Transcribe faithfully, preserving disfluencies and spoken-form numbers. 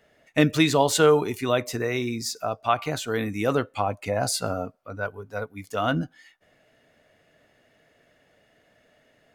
And please also, if you like today's uh, podcast or any of the other podcasts uh, that, w- that we've done,